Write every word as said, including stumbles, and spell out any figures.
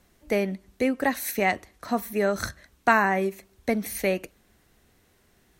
Wedyn, bywgraffiad, cofiwch, baedd, benthyg.